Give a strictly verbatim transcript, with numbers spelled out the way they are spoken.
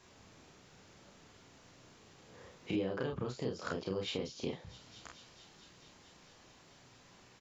виа гра просто я захотела счастье